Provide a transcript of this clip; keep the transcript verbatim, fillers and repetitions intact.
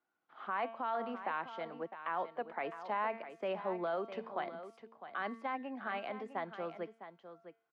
High quality fashion without the price tag. Say hello to Quince. I'm snagging high-end essentials like